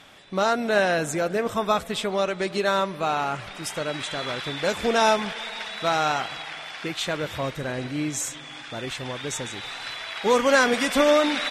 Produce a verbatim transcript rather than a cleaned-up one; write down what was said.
من زیاد نمیخوام وقت شما رو بگیرم و دوست دارم بیشتر براتون بخونم و یک شب خاطر انگیز برای شما بسازید. قربون همگیتون.